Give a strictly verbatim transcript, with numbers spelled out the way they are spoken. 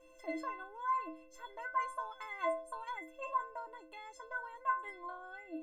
เฉยๆนะเว้ยฉันได้ไปโซแอสโซแอสที่ลอนดอนน่ะแกฉันเลือกไว้อันดับหนึ่งเลย